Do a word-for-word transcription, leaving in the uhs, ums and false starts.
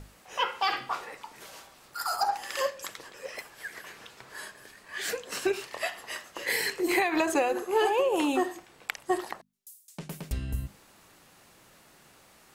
Jävla söt. Hej!